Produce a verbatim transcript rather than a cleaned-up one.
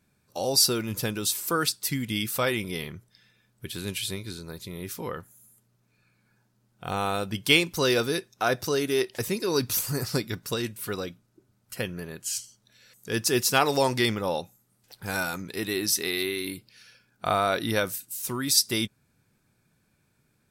also Nintendo's first two D fighting game, which is interesting because it's nineteen eighty-four. Uh, the gameplay of it, I played it, I think I only play, like I played for like ten minutes. It's it's not a long game at all. Um, it is a, uh, you have three stages.